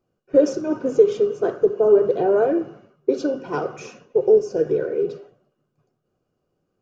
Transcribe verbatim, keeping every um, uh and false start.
Personal possessions like the bow and arrow, betel pouch were also buried.